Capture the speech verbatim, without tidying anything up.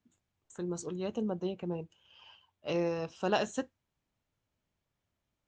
في المسؤوليات المادية كمان. آآ فلأ الست